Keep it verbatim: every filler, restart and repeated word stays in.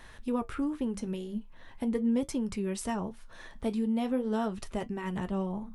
You are proving to me and admitting to yourself that you never loved that man at all.